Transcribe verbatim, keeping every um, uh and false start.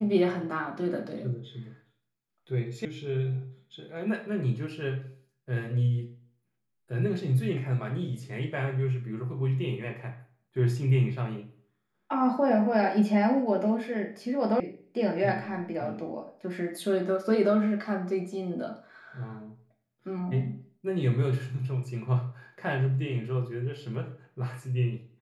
别很大。对的，对的。是的，是的。对，就是是，哎，那那你就是，呃，你，呃，那个是你最近看的吗？你以前一般就是，比如说会不会去电影院看，就是新电影上映？啊，会啊会啊，以前我都是，其实我都是电影院嗯看比较嗯多，就是所以都所以都是看最近的。嗯，哎，嗯。那你有没有就是那种情况，看了这部电影之后觉得这什么垃圾电影？